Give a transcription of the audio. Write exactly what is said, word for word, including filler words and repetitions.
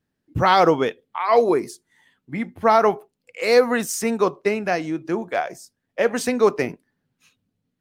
proud of it. Always be proud of every single thing that you do, guys. Every single thing.